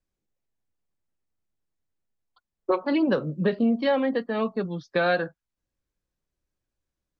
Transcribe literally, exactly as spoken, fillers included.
Pero qué lindo. Definitivamente tengo que buscar